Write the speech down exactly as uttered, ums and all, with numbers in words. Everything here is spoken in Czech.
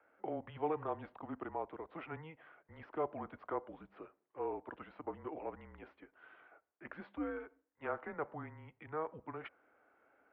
o bývalém náměstkovi primátora, což není nízká politická pozice, protože se bavíme o hlavním městě. Existuje nějaké napojení i na úplné